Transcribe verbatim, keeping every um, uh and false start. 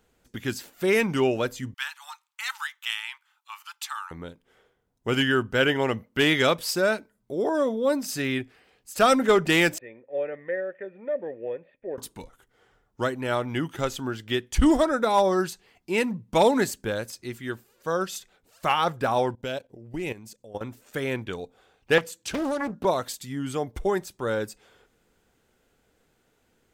because FanDuel lets you bet on every game of the tournament. Whether you're betting on a big upset or a one seed, it's time to go dancing on America's number one sportsbook. Right now, new customers get two hundred dollars in bonus bets if your first five dollars bet wins on FanDuel. That's two hundred bucks to use on point spreads.